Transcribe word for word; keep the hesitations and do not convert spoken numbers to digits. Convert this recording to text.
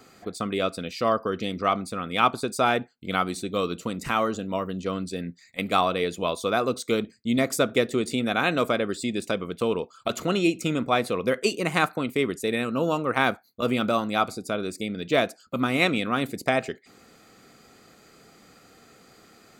with somebody else in a Shark or a James Robinson on the opposite side. You can obviously go the Twin Towers and Marvin Jones and, and Golladay as well. So that looks good. You next up get to a team that I don't know if I'd ever see this type of a total. A twenty-eight team implied total. They're eight and a half point favorites. They no longer have Le'Veon Bell on the opposite side of this game in the Jets, but Miami and Ryan Fitzpatrick.